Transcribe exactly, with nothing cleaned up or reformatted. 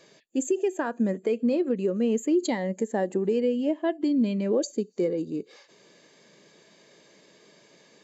इसी के साथ मिलते एक नए वीडियो में। ऐसे ही चैनल के साथ जुड़े रहिए, हर दिन नए नए वर्ड सीखते रहिए।